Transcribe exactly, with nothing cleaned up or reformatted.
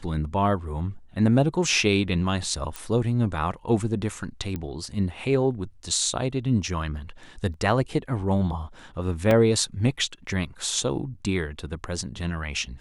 in the barroom, and the medical shade and myself floating about over the different tables inhaled with decided enjoyment the delicate aroma of the various mixed drinks so dear to the present generation.